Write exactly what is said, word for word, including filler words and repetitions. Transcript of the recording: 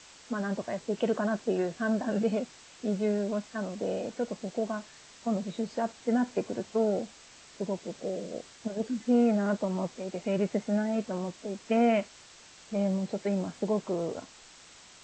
まあなんとかやっていけるかなっていう算段で移住をしたので、ちょっとそこが今度出社ってなってくると、すごくこう、難しいなと思っていて、成立しないと思っていて、で、もうちょっと今すごく